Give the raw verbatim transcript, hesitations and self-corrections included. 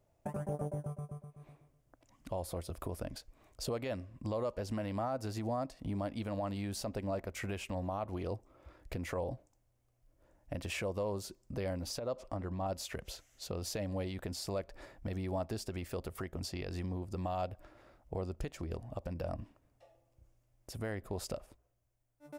all sorts of cool things. So again, load up as many mods as you want. You might even want to use something like a traditional mod wheel control. And to show those, they are in the setup under mod strips. So the same way you can select, maybe you want this to be filter frequency as you move the mod or the pitch wheel up and down. It's very cool stuff.